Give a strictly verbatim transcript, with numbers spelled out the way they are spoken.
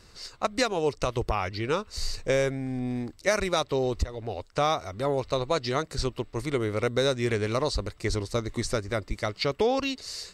Abbiamo voltato pagina, ehm, è arrivato Thiago Motta, abbiamo voltato pagina anche sotto il profilo, mi verrebbe da dire, della rosa, perché sono stati acquistati tanti calciatori,